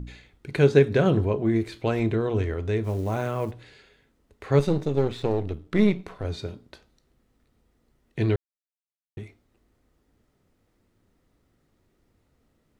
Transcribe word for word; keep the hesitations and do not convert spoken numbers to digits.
Because they've done what we explained earlier. They've allowed the presence of their soul to be present in their body.